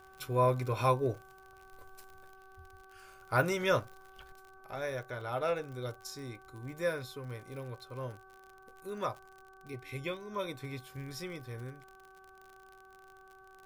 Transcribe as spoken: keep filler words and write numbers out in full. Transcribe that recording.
좋아하기도 하고, 아니면 아예 약간 라라랜드 같이 그 위대한 쇼맨 이런 것처럼 음악, 이게 배경음악이 되게 중심이 되는